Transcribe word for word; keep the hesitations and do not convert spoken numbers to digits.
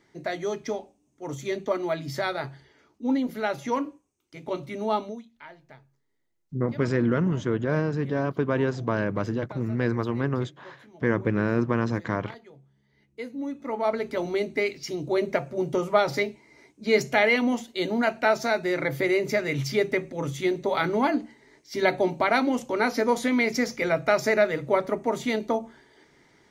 treinta y ocho por ciento anualizada, una inflación que continúa muy alta. No, pues él lo anunció ya hace ya pues varias, va, va a ser ya como un mes más o menos, pero apenas van a sacar. Es muy probable que aumente cincuenta puntos base y estaremos en una tasa de referencia del siete por ciento anual. Si la comparamos con hace doce meses, que la tasa era del cuatro por ciento,